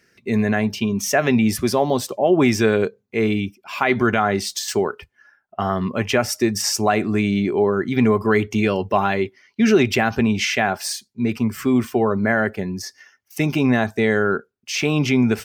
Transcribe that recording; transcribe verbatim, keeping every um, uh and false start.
in the nineteen seventies was almost always a, a hybridized sort, um, adjusted slightly or even to a great deal by usually Japanese chefs making food for Americans, thinking that they're changing the